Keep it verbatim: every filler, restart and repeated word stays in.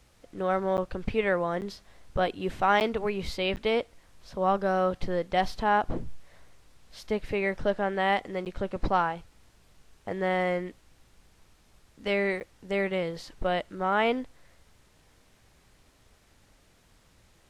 normal computer ones, but you find where you saved it. So I'll go to the desktop, stick figure, click on that, and then you click apply. And then there there it is. But mine